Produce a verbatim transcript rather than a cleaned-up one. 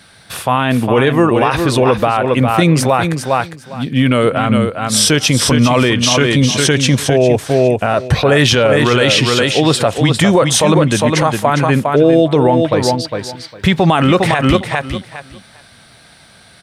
Find, Find whatever, whatever life is all life about, is all in about things in like, things like you know, um, you know um, searching, for, searching knowledge, for knowledge, searching, searching for, for uh, pleasure, pleasure relationships, relationships, all the stuff. All we, the do stuff. we do Solomon what did. Solomon we try to find it in all the wrong places. People might look happy.